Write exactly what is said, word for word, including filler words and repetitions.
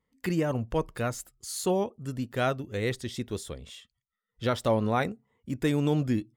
criar um podcast só dedicado a estas situações. Já está online e tem o nome de